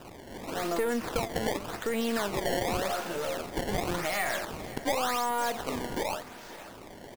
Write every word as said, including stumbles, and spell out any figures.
Doing something extreme over there. Hair. What?